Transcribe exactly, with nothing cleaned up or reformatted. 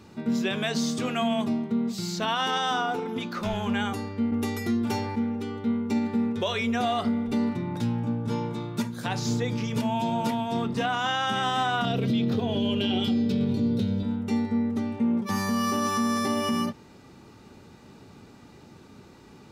زمستونو سر میکنم با اینا خستگیمو در میکنم.